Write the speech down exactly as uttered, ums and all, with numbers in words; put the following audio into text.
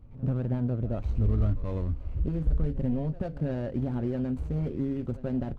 Dobar dan, dobrodošli. Dobar dan, hvala vam. I za koji trenutak javio nam se i gospodin Darko